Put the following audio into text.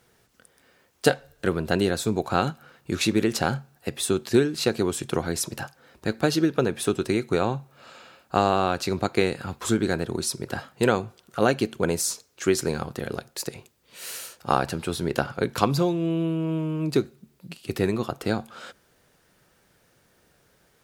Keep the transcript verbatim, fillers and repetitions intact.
자, 여러분 다니엘아 수목화 육십일 일차 에피소드를 시작해볼 수 있도록 하겠습니다. 백팔십일 번 에피소드 되겠고요. 아, 지금 밖에 부슬비가 내리고 있습니다. You know, I like it when it's drizzling out there like today. 아, 참 좋습니다. 감성적이게 되는 것 같아요.